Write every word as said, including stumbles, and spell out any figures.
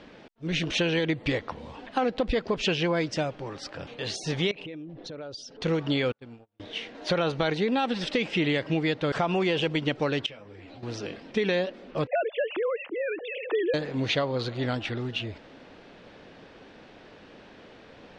Myśmy przeżyli piekło, ale to piekło przeżyła i cała Polska. Z wiekiem coraz trudniej o tym mówić. Coraz bardziej, nawet w tej chwili, jak mówię, to hamuję, żeby nie poleciały łzy. Tyle od... musiało zginąć ludzi.